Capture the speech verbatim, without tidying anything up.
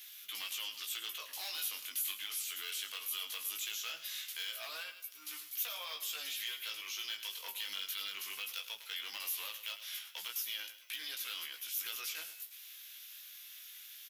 tłumaczą, dlaczego to one są w tym studiu, z czego ja się bardzo, bardzo cieszę, ale cała część wielka drużyny pod okiem trenerów Roberta Popka i Romana Solarka obecnie pilnie trenuje. To się zgadza się?